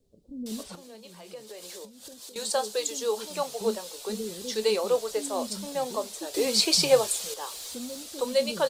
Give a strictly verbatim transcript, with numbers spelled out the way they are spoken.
성면이 발견된 후 뉴사우스웨일즈 환경보호당국은 주내 여러 곳에서 성면 검사를 실시해왔습니다. 돔 레미